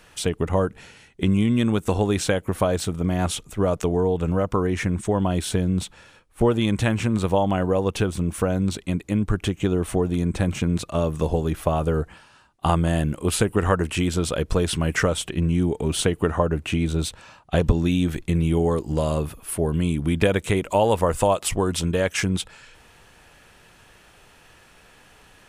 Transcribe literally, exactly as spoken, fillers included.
Sacred Heart, in union with the holy sacrifice of the Mass throughout the world, in reparation for my sins, for the intentions of all my relatives and friends, and in particular for the intentions of the Holy Father. Amen. O Sacred Heart of Jesus, I place my trust in you. O Sacred Heart of Jesus, I believe in your love for me. We dedicate all of our thoughts, words, and actions